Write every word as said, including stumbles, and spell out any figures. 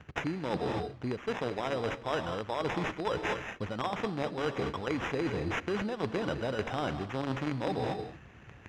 T-Mobile, the official wireless partner of Odyssey Sports. With an awesome network and great savings, there's never been a better time to join T-Mobile.